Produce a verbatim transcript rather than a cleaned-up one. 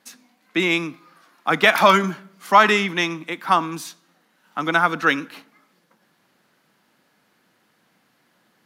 being, I get home, Friday evening, it comes, I'm going to have a drink.